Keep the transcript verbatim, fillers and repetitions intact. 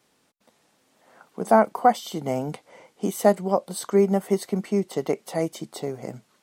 Without questioning, he said what the screen of his computer dictated to him.